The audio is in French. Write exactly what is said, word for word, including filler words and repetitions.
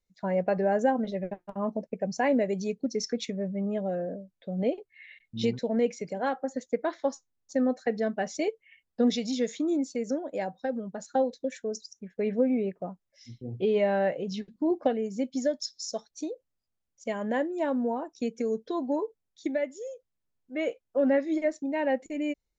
enfin, il n'y a pas de hasard, mais j'avais rencontré comme ça. Il m'avait dit, écoute, est-ce que tu veux venir euh, tourner? Mmh. J'ai tourné, et cetera. Après, ça ne s'était pas forcément très bien passé. Donc, j'ai dit, je finis une saison et après, bon, on passera à autre chose parce qu'il faut évoluer, quoi. Okay. Et, euh, et du coup, quand les épisodes sont sortis, c'est un ami à moi qui était au Togo qui m'a dit, mais on a vu Yasmina à la télé.